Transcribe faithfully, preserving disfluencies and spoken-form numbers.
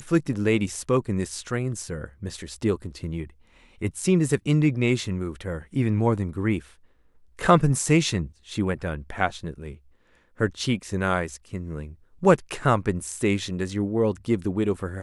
afflicted lady spoke in this strain, sir," Mister Steele continued. It seemed as if indignation moved her, even more than grief. "Compensation," she went on passionately, her cheeks and eyes kindling. "What compensation does your world give the widow for her